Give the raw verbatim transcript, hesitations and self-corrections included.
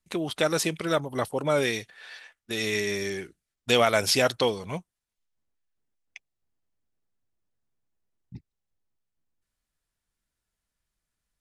que buscarla siempre la, la forma de, de, de balancear todo, ¿no?